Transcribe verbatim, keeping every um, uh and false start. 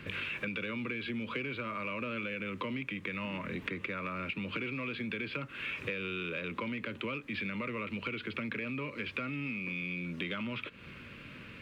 entre hombres y mujeres a, a la hora de leer el cómic, y que no que, que a las mujeres no les interesa el, el cómic actual, y sin embargo las mujeres que están creando están, digamos,